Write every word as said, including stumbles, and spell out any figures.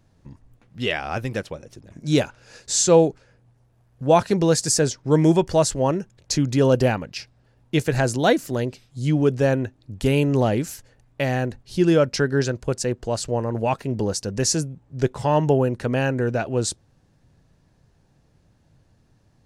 Yeah, I think that's why that's in there. Yeah. So Walking Ballista says remove a plus one to deal a damage. If it has lifelink, you would then gain life, and Heliod triggers and puts a plus one on Walking Ballista. This is the combo in Commander that was